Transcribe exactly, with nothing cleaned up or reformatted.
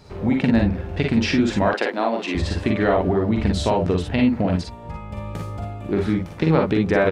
We can then pick and choose from our technologies to figure out where we can solve those pain points. If we think about big data,